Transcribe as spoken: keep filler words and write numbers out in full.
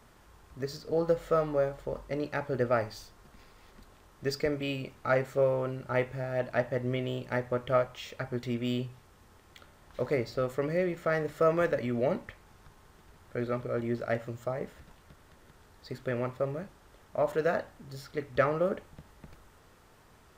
This is all the firmware for any Apple device. This can be iPhone, iPad, iPad mini, iPod Touch, Apple T V. Okay, so from here we find the firmware that you want. For example, I'll use iPhone five, six point one firmware. After that, just click download.